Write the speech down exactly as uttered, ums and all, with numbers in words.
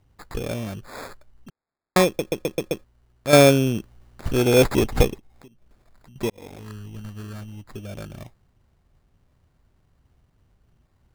Um, and for the rest of the day, or whenever I'm YouTube, I don't know.